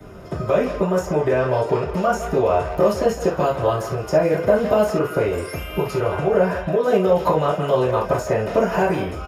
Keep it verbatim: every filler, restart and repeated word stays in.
Baik emas muda maupun emas tua, proses cepat langsung cair tanpa survei. Ujroh murah mulai nol koma nol lima persen per hari.